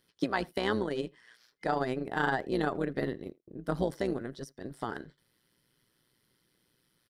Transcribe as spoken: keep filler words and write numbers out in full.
keep my family going, uh, you know, it would have been, the whole thing would have just been fun.